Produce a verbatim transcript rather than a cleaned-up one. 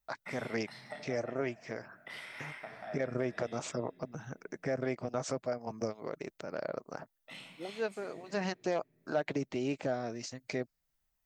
Ah, qué rico, qué rico, qué rico una sopa, una- qué rico una sopa de mondongo ahorita, la verdad. Mucha, pe- mucha gente la critica, dicen que